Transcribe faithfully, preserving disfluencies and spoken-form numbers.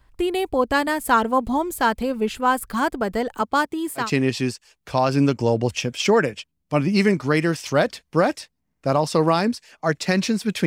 વ્યક્તિને પોતાના સાર્વભૌમ સાથે વિશ્વાસઘાત બદલ અપાતી સામે issues causing the global chip shortage. But an even greater threat, Brett, that also rhymes, are tensions between